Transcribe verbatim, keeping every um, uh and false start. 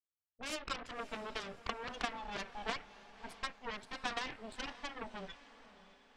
Bien kontsumitzen diren komunikabideak dira espazio estatalak gizartean dutena.